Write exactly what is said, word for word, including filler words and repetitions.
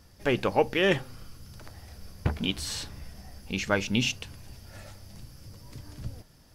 Peter Hopie. Nic. Ich weiß nicht.